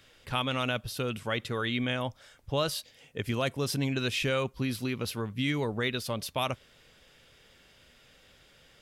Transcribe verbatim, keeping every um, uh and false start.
Comment on episodes, write to our email. Plus, if you like listening to the show, please leave us a review or rate us on Spotify.